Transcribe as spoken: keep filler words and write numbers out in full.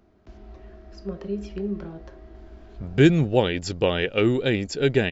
смотреть фильм брат. Been white by oh eight again.